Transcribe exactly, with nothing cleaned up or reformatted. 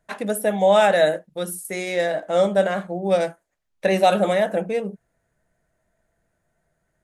que você mora, você anda na rua três horas da manhã, tranquilo?